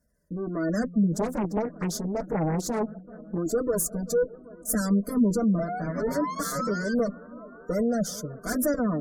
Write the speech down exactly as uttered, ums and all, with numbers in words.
विमानांत म्हज्या फाटल्यान आशिल्ल्या प्रवाशांक म्हजे बसकेचेर सामकें म्हज्या माथा वयल्यान पांय दवरलो तेन्ना शॉकाद जालो हांव.